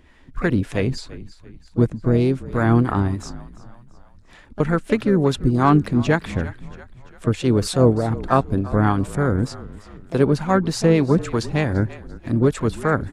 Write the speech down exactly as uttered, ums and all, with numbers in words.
pretty face, with brave brown eyes. But her figure was beyond conjecture, for she was so wrapped up in brown furs that it was hard to say which was hair and which was fur.